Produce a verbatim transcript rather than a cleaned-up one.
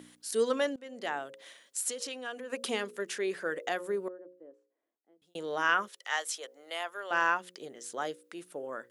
Suleiman bin Daud, sitting under the camphor tree, heard every word of this, and he laughed as he had never laughed in his life before.